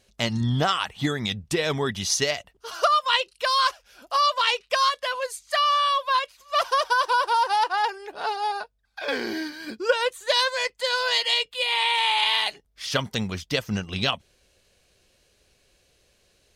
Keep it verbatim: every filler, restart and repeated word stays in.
and not hearing a damn word you said. Oh my God! Oh my God, that was so much fun! Let's never do it again! Something was definitely up.